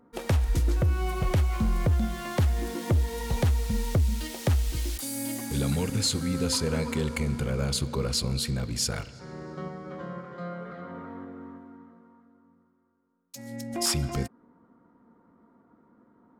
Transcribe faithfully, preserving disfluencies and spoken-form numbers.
El amor de su vida será aquel que entrará a su corazón sin avisar, sin pedir.